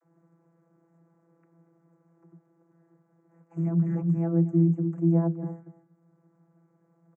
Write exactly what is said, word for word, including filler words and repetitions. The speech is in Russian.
Я бы хотела, это людям приятно.